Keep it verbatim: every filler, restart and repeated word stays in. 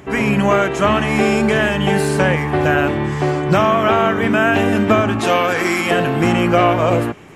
Been were drowning and you saved them. Now I remember the joy and the meaning of